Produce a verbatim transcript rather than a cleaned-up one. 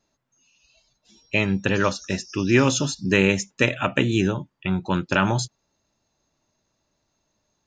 Entre los estudiosos de este apellido encontramos